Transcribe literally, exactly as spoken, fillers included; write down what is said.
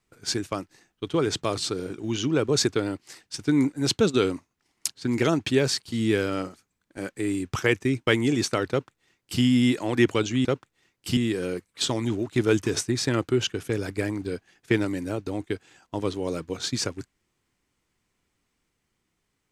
C'est le fun. Surtout à l'espace euh, au zoo, là-bas, c'est un, c'est une, une espèce de... C'est une grande pièce qui euh, euh, est prêtée, pogner les startups qui ont des produits qui, euh, qui sont nouveaux, qui veulent tester. C'est un peu ce que fait la gang de Phénoména. Donc, euh, on va se voir là-bas si ça vous